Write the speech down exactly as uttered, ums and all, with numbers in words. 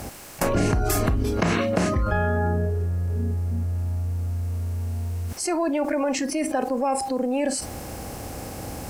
Сьогодні у Кременчуці стартував турнір